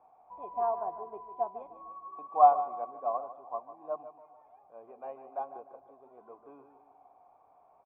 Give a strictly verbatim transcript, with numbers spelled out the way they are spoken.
Thể thao và Du lịch cho biết. Tuyên Quang thì gắn với đó là sự khoáng Mỹ Lâm, hiện nay đang được các doanh nghiệp đầu tư.